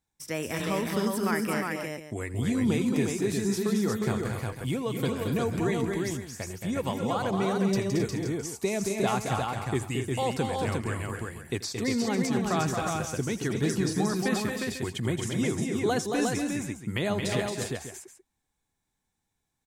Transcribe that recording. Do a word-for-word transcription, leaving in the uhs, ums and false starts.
Stay at Whole Foods Market. When you make decisions for your company, you look for the no-brainers. And if you have a lot of mailing to do, Stamps dot com is the ultimate no-brainer. It streamlines your process to make your business more efficient, which makes you less busy. Mail check.